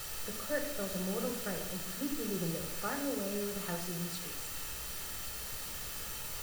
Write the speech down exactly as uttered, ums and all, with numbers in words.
The clerk felt a mortal fright and flew through the window, far away over the houses and streets.